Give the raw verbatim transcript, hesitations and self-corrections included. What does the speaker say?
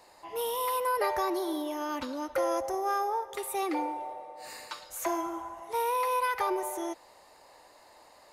の中にある赤と青き線、それらが結ぶ